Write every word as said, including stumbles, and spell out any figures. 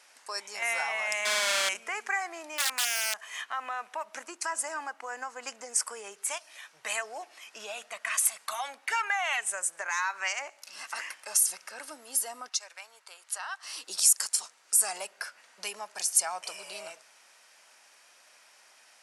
По един залък. Ей, тъй премини, ама, ама по, преди това вземаме по едно великденско яйце, бело, и ей така се комкаме за здраве. А, а свекърва ми взема червените яйца и ги скътва за лек, да има през цялата година. Е,